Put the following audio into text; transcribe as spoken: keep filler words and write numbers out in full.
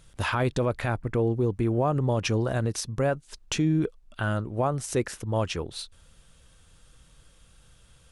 The height of a capital will be one module and its breadth two and one-sixth modules.